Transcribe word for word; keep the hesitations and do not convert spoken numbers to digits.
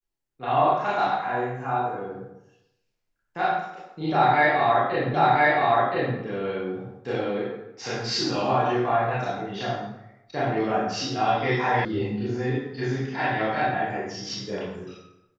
然后他打开他的，他你打开 R M，你打开 R M 的的程式的话，就会发现它长得有点像像浏览器，然后你可以开眼，就是就是看你要看哪一台机器这样子。